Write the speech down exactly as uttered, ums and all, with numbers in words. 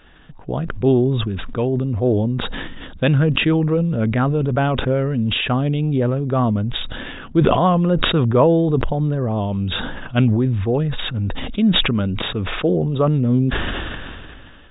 white bulls with golden horns. Then her children are gathered about her in shining yellow garments, with armlets of gold upon their arms, and with voice and instruments of forms unknown.